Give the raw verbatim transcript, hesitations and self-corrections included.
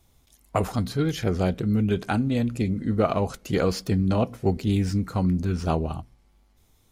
Auf französischer Seite mündet annähernd gegenüber auch die aus dem Nordvogesen kommende Sauer.